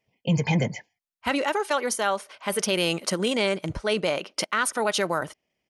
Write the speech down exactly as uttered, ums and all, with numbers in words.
independent. Have you ever felt yourself hesitating to lean in and play big, to ask for what you're worth?